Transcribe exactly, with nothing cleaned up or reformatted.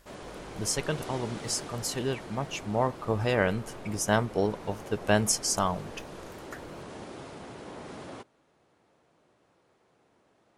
The second album is considered a much more coherent example of the band's sound.